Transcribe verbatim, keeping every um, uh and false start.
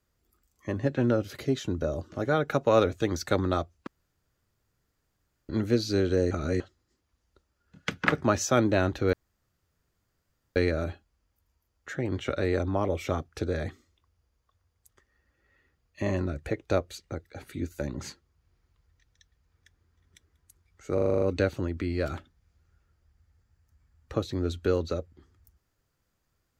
and hit the notification bell. I got a couple other things coming up. And visited a, I took my son down to a, a uh, train, a, a model shop today. And I picked up a, a few things. So I'll definitely be uh, posting those builds up